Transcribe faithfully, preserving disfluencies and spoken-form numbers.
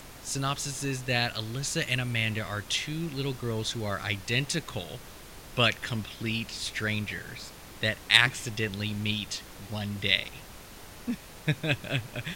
Synopsis is that Alyssa and Amanda are two little girls who are identical but complete strangers that accidentally meet one day.